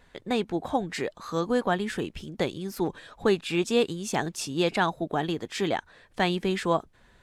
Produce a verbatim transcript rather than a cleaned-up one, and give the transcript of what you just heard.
内部控制、合规管理水平等因素会直接影响企业账户管理的质量。范一飞说，